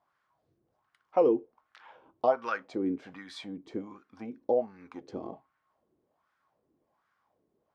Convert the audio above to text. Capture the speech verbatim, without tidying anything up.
Hello, I'd like to introduce you to the Om guitar.